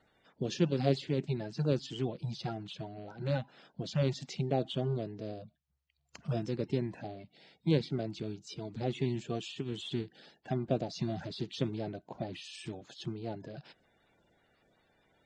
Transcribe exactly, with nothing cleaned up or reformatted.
我是不太确定的，这个只是我印象中啦。那我上一次听到中文的嗯，这个电台应该也是蛮久以前，我不太确定说是不是他们报道新闻还是这么样的快速，这么样的